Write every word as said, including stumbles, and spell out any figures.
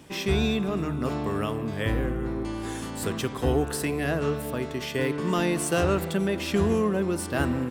Sheen on her nut brown hair. Such a coaxing elf, I to shake myself to make sure I was standing.